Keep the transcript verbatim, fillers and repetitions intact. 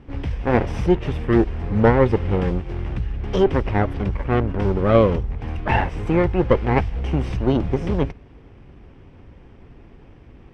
uh, citrus fruit, marzipan, apricots, and creme brulee. Uh, syrupy but not too sweet. This is like